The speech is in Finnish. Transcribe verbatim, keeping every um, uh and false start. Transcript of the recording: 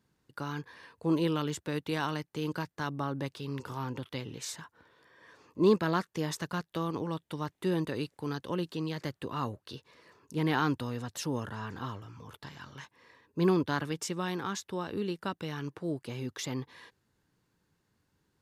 kun illallispöytiä alettiin kattaa Balbecin Grand Hotellissa. Niinpä lattiasta kattoon ulottuvat työntöikkunat olikin jätetty auki, ja ne antoivat suoraan aallonmurtajalle. Minun tarvitsi vain astua yli kapean puukehyksen,